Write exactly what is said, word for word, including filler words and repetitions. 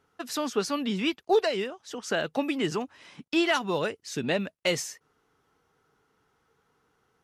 mille neuf cent soixante-dix-huit, ou d'ailleurs, sur sa combinaison, il arborait ce même S.